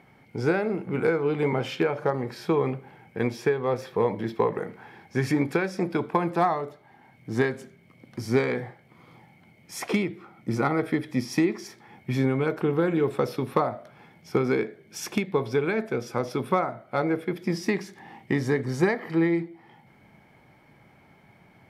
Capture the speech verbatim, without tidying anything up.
then we'll have really Mashiach coming soon and save us from this problem. This is interesting to point out that the skip is one hundred fifty-six, which is the numerical value of Hasufah. So the skip of the letters, Hasufah, one hundred fifty-six, is exactly